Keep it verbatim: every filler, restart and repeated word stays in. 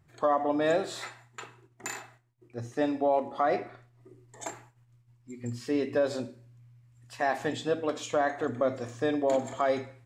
Problem is, the thin-walled pipe, you can see it doesn't, it's half-inch nipple extractor, but the thin-walled pipe